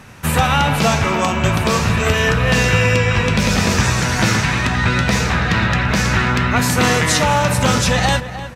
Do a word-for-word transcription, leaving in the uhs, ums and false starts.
Sounds like a wonderful thing. I say, Charles, don't you ever